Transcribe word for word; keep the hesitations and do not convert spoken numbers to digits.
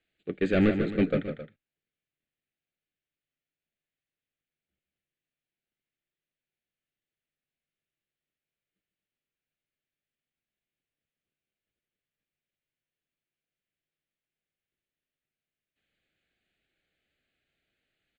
lo que sea me puedes contar.